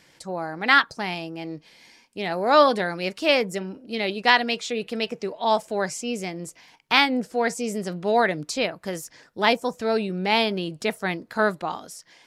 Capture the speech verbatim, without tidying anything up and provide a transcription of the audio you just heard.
tour and we're not playing and, you know, we're older and we have kids and, you know, you got to make sure you can make it through all four seasons and four seasons of boredom too, because life will throw you many different curveballs.